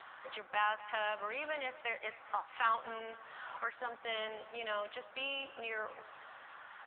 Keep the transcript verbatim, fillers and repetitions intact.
it's your bathtub, or even if there, it's a fountain or something, you know, just be near